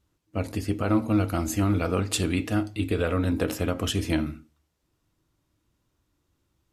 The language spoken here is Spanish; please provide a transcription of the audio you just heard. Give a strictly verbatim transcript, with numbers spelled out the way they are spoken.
Participaron con la canción "La Dolce Vita" y quedaron en tercera posición.